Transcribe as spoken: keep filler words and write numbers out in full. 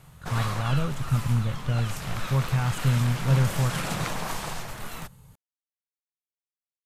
Colorado. It's a company that does uh, forecasting, weather forecasting.